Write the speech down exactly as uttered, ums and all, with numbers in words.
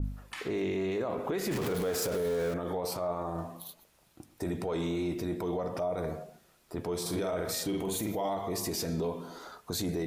E no, questi potrebbe essere una cosa, te li puoi, te li puoi guardare, te li puoi studiare, questi due posti qua, questi essendo così dei